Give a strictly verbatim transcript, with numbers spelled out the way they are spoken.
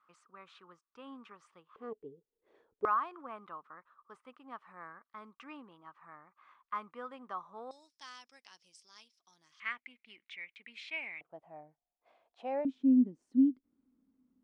where she was dangerously happy. Brian Wendover was thinking of her and dreaming of her and building the whole fabric of his life on a happy future to be shared with her, cherishing the sweet